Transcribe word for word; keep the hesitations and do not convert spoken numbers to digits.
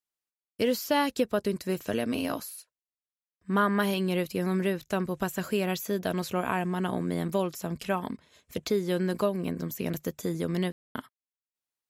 Är du säker på att du inte vill följa med oss? Mamma hänger ut genom rutan på passagerarsidan och slår armarna om i en våldsam kram för tionde gången de senaste tio minuterna.